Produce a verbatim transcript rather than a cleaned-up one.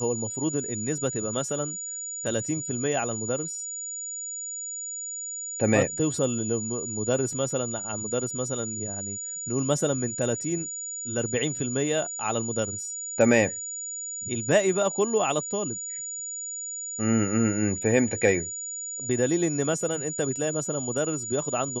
هو المفروض إن النسبة تبقى مثلا ثلاثين في المية على المدرس، تمام. توصل للمدرس مثلا، على المدرس مثلا يعني نقول مثلا من ثلاثين ل أربعين في المية على المدرس، تمام. الباقي بقى كله على الطالب. امم امم فهمتك، ايوه. بدليل ان مثلا انت بتلاقي مثلا مدرس بياخد عنده